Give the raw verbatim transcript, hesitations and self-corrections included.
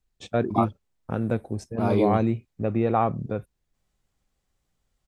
شرقي. عندك وسام ابو ايوه. علي ده بيلعب